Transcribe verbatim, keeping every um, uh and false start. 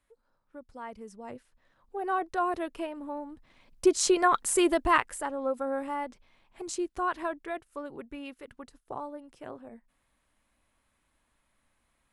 replied his wife. "When our daughter came home, did she not see the pack saddle over her head? And she thought how dreadful it would be if it were to fall and kill her."